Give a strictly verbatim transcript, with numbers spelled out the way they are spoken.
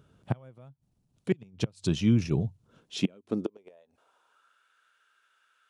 However, feeling just as usual, she opened them again.